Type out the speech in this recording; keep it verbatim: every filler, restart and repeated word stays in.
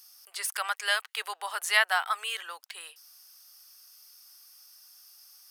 جس کا مطلب کہ وہ بہت زیادہ امیر لوگ تھے۔